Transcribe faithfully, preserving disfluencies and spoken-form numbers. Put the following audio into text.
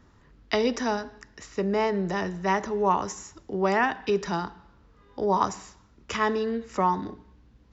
It seemed that was where it was coming from.